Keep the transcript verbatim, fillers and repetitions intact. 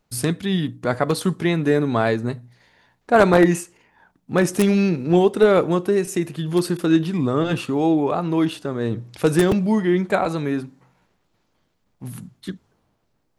sempre acaba surpreendendo mais, né? Cara, mas, mas tem um- uma outra, uma outra receita aqui de você fazer de lanche ou à noite também. Fazer hambúrguer em casa mesmo.